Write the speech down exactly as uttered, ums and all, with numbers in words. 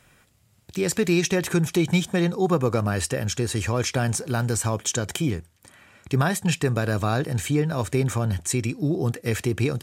Die S P D stellt künftig nicht mehr den Oberbürgermeister in Schleswig-Holsteins Landeshauptstadt Kiel. Die meisten Stimmen bei der Wahl entfielen auf den von C D U und F D P und